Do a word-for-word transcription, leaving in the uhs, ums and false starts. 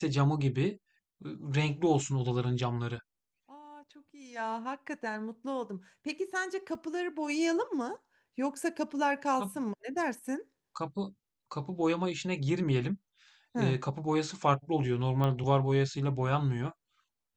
camı gibi e, renkli olsun odaların camları. Aa, çok iyi ya. Hakikaten mutlu oldum. Peki sence kapıları boyayalım mı? Yoksa kapılar Kap- kalsın mı? Ne dersin? Kapı kapı boyama işine girmeyelim. Hı. E, kapı boyası farklı oluyor. Normal duvar boyasıyla boyanmıyor.